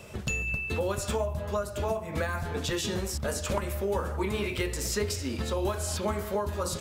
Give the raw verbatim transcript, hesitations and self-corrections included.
But what's twelve plus twelve, you math magicians? That's twenty-four. We need to get to sixty. So what's twenty-four plus